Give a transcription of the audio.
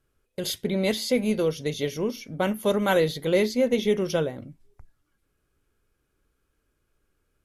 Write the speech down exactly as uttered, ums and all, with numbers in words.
Els primers seguidors de Jesús van formar l'Església de Jerusalem.